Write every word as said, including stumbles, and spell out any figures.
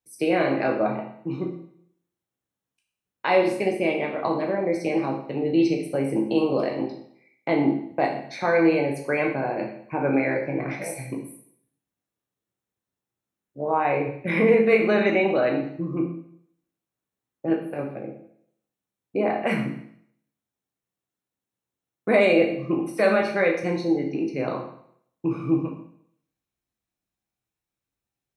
stand. Oh, go ahead. I was just gonna say I never, I'll never understand how the movie takes place in England, and but Charlie and his grandpa have American accents. Why? They live in England. That's so funny. Yeah. Right. So much for attention to detail.